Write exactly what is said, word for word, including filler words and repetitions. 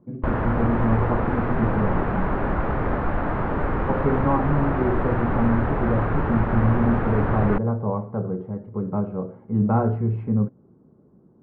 Poi nonni invece diciamo tutti gli altri sono sulle taglie della torta dove c'è tipo il bacio, il bacio